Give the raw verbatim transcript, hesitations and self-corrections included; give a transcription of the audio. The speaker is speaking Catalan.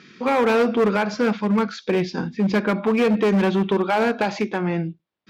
La pròrroga haurà d'atorgar-se de forma expressa, sense que pugui entendre's atorgada tàcitament.